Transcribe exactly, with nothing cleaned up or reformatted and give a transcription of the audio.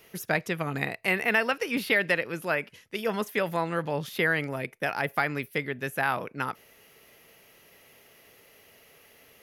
perspective on it. And and I love that you shared that it was like that you almost feel vulnerable sharing like that I finally figured this out, not